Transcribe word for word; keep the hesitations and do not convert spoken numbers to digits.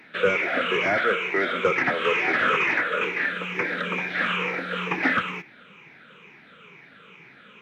that the average person doesn't know what it is.